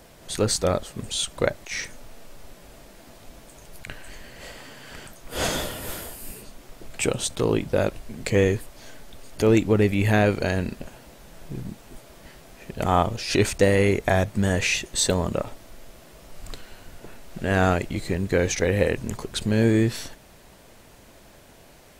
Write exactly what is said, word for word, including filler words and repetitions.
So let's start from scratch. Just delete that. Okay, delete whatever you have and uh, Shift A, add mesh cylinder. Now you can go straight ahead and click smooth.